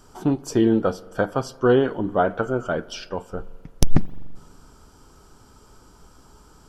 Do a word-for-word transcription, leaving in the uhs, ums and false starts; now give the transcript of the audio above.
Dazu zählen das Pfefferspray und weitere Reizstoffe.